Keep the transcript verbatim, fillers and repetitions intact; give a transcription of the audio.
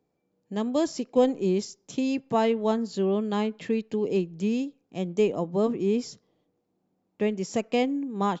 number sequence is T five one zero nine three two eight D and date of birth is twenty second March